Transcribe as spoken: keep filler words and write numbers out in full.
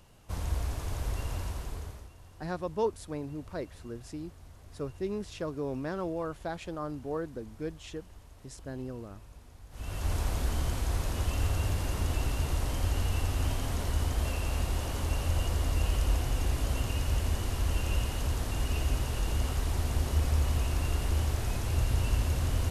I have a boatswain who pipes, Livesey, so things shall go man-o'-war fashion on board the good ship Hispaniola.